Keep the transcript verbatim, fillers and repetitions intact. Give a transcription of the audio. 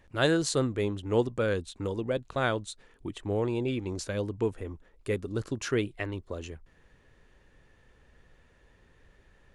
Neither the sunbeams, nor the birds, nor the red clouds, which morning and evening sailed above him, gave the little tree any pleasure.